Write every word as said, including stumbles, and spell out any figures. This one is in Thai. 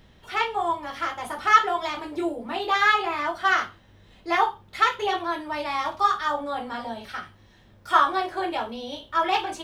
แค่งงอะค่ะแต่สภาพโรงแรมมันอยู่ไม่ได้แล้วค่ะแล้วถ้าเตรียมเงินไว้แล้วก็เอาเงินมาเลยค่ะขอเงินคืนเดี๋ยวนี้เอาเลขบัญชี